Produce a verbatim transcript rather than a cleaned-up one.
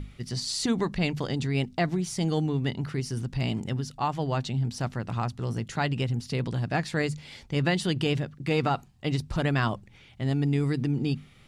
It's a super painful injury, and every single movement increases the pain. It was awful watching him suffer at the hospitals. They tried to get him stable to have x-rays. They eventually gave him, gave up and just put him out and then maneuvered the knee